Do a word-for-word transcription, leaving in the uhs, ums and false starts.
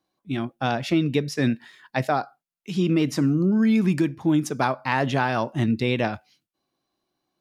you know, uh, Shane Gibson, I thought he made some really good points about agile and data.